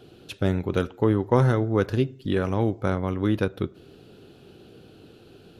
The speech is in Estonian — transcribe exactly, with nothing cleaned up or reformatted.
mängudelt koju kahe uue triki ja laupäeval võidetud